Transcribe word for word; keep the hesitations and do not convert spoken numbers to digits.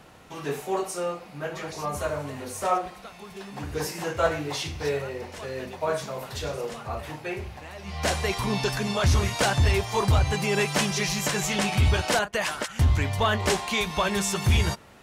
de forță, mergem cu lansarea universal, găsiți detaliile și pe, pe pagina oficială a trupei. Realitatea e cruntă când majoritatea e formată din rechin ce riscă zilnic libertatea. Vrei bani? Ok, bani o să vină.